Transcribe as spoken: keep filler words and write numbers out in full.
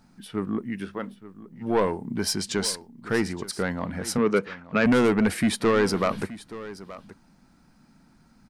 sort of you just went, sort of, whoa, this is just whoa, crazy what's just going on here. Some of the, and I know there have been a few stories about the,